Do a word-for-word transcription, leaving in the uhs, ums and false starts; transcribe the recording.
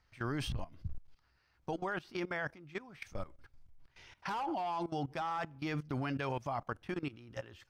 Jerusalem. But where's the American Jewish vote? How long will God give the window of opportunity that is